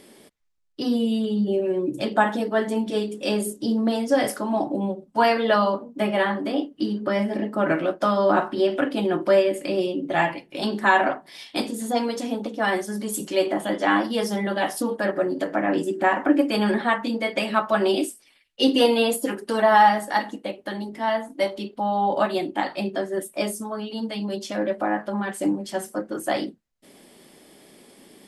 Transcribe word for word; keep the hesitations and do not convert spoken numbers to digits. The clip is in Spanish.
Y mm, el parque Golden Gate es inmenso, es como un pueblo de grande y puedes recorrerlo todo a pie porque no puedes eh, entrar en carro. Entonces hay mucha gente que va en sus bicicletas allá y es un lugar súper bonito para visitar porque tiene un jardín de té japonés y tiene estructuras arquitectónicas de tipo oriental. Entonces es muy lindo y muy chévere para tomarse muchas fotos ahí.